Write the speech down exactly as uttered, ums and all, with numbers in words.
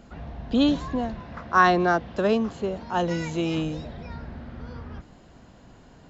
песня I'm not twenty Alizée.